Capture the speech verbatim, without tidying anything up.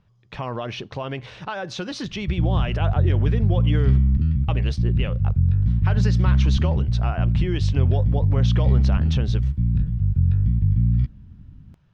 car ridership climbing. Uh, so this is G B wide. Uh, you know, within what you're, I mean, this, you know, uh, how does this match with Scotland? Uh, I'm curious to know what what where Scotland's at in terms of